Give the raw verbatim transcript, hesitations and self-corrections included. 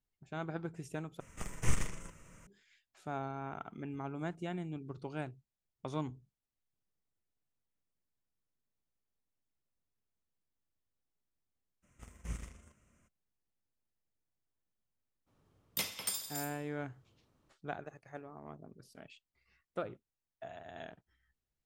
عشان انا بحب كريستيانو بصراحه. فمن معلومات يعني انه البرتغال اظن. ايوه. لا ده حاجه حلوه عامه، بس ماشي. طيب. آه